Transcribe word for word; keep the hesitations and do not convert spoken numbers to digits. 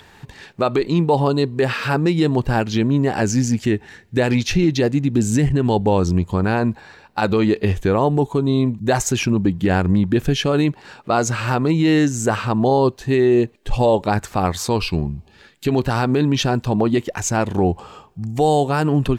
و به این بهانه به همه مترجمین عزیزی که دریچه جدیدی به ذهن ما باز میکنن ادای احترام بکنیم، دستشون رو به گرمی بفشاریم و از همه زحمات طاقت فرساشون که متحمل میشن تا ما یک اثر رو واقعا اونطور